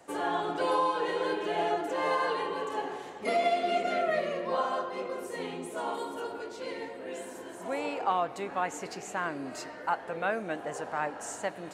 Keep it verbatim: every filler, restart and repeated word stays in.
We are Dubai City Sound. At the moment, there's about seventy